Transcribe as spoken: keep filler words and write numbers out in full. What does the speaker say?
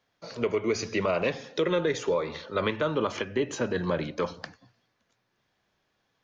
Dopo due settimane torna dai suoi, lamentando la freddezza del marito.